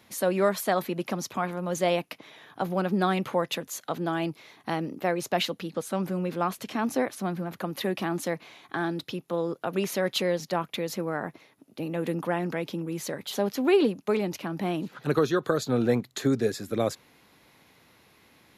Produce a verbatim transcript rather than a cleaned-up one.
So your selfie becomes part of a mosaic of one of nine portraits of nine um, very special people, some of whom we've lost to cancer, some of whom have come through cancer, and people, uh, researchers, doctors who are, you know, doing groundbreaking research. So it's a really brilliant campaign. And of course, your personal link to this is the last